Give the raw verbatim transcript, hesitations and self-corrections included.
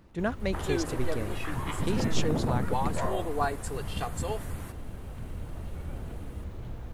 Do not make haste to begin. Haste shows lack of control. All the way till it shuts off.